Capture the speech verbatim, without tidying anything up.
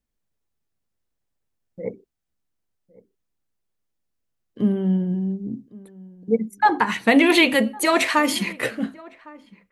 对对，嗯，也算吧，反正就是一个交叉学科。